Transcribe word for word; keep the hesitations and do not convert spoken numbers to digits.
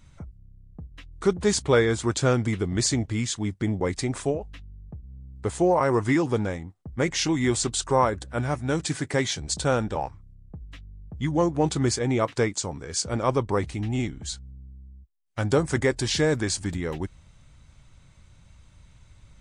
Could this player's return be the missing piece we've been waiting for? Before I reveal the name, make sure you're subscribed and have notifications turned on. You won't want to miss any updates on this and other breaking news. And don't forget to share this video with